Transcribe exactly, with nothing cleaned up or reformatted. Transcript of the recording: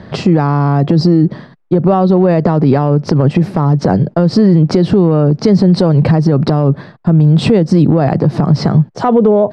去啊，就是也不知道说未来到底要怎么去发展，而是你接触了健身之后，你开始有比较很明确自己未来的方向。差不多，